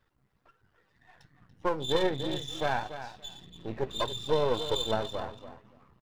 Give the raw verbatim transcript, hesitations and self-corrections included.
From where he sat, he could observe the plaza.